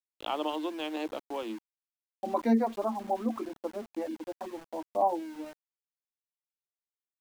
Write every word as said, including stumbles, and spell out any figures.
على ما اظن يعني هيبقى كويس. هما كده كده بصراحه هم مملوك الانترنت يعني، ده حاجه متوقعه و